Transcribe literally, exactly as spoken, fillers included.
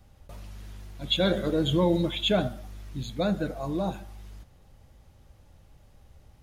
Ачарҳәара зуа умыхьчан. Избанзар Аллаҳ